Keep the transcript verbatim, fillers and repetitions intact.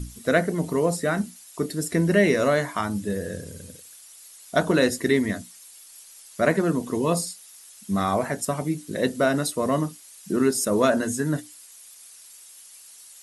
كنت راكب ميكروباص يعني، كنت في اسكندرية رايح عند آكل آيس كريم يعني. فراكب الميكروباص مع واحد صاحبي، لقيت بقى ناس ورانا بيقولوا للسواق نزلنا